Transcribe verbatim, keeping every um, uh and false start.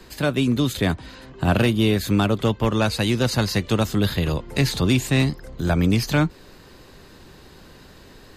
de Industria a Reyes Maroto por las ayudas al sector azulejero. Esto dice la ministra.